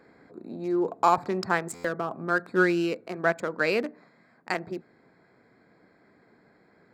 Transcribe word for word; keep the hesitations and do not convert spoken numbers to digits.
You oftentimes hear about Mercury in retrograde, and people